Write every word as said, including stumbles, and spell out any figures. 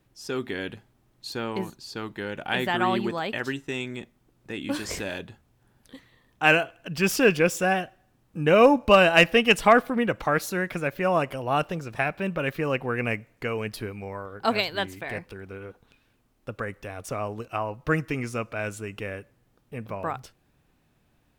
So good. So, is, so good. I agree with liked? everything that you just said. I don't, just to adjust that, no, but I think it's hard for me to parse through it because I feel like a lot of things have happened, but I feel like we're going to go into it more okay, as that's we fair. get through the the breakdown. So I'll I'll bring things up as they get involved. Brought.